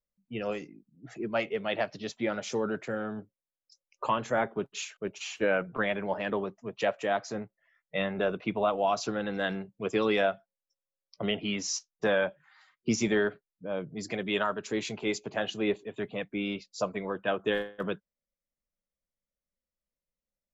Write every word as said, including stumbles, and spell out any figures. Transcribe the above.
you know, it, it might it might have to just be on a shorter term contract, which which uh, Brandon will handle with with Jeff Jackson and uh, the people at Wasserman, and then with Ilya, I mean, he's uh, he's either uh, he's going to be an arbitration case potentially if if there can't be something worked out there, but